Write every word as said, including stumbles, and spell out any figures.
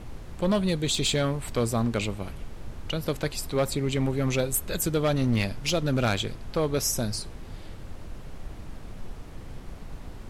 ponownie byście się w to zaangażowali. Często w takiej sytuacji ludzie mówią, że zdecydowanie nie, w żadnym razie, to bez sensu.